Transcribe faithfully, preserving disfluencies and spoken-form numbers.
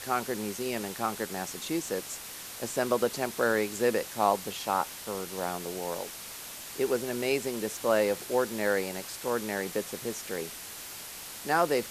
Concord Museum in Concord, Massachusetts, assembled a temporary exhibit called The Shot Heard Round the World. It was an amazing display of ordinary and extraordinary bits of history. Now they've